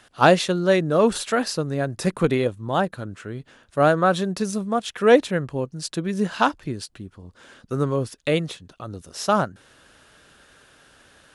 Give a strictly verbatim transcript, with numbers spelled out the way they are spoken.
I shall lay no stress on the antiquity of my country, for I imagine 'tis of much greater importance to be the happiest people than the most ancient under the sun.